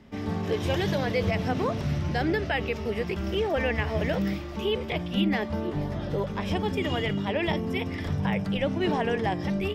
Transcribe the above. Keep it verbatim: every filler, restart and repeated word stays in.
তো চলো তোমাদের দেখাবো দমদম পার্কের পুজোতে কি হলো না হলো, থিমটা কি না কি। তো আশা করছি তোমাদের ভালো লাগছে, আর এরকমই ভালো লাগাতেই